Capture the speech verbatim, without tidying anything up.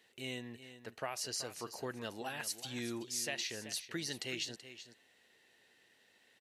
in the process of recording the last few sessions, presentations.